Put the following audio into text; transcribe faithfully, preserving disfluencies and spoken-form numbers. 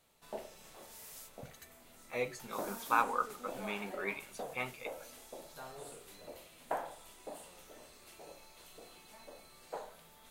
Eggs, milk, and flour are the main ingredients of pancakes.